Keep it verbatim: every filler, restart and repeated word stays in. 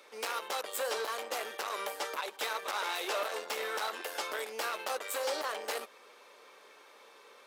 Bring a bottle and then come. I can buy you the rum. Bring a bottle and then